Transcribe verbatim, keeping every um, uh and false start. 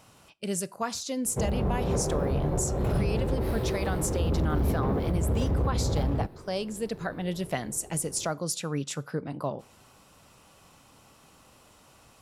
It is a question studied by historians, creatively portrayed on stage and on film, and is the question that plagues the Department of Defense as it struggles to reach recruitment goals.